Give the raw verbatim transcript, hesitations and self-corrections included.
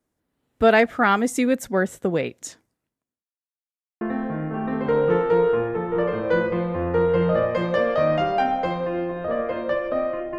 But I promise you it's worth the wait.